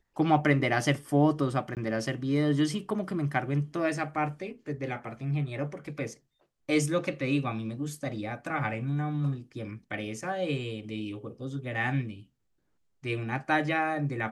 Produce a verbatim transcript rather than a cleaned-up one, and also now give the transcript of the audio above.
como aprender a hacer fotos, aprender a hacer videos. Yo sí como que me encargo en toda esa parte, pues, de la parte ingeniero, porque pues es lo que te digo, a mí me gustaría trabajar en una multiempresa de, de videojuegos grande, de una talla de la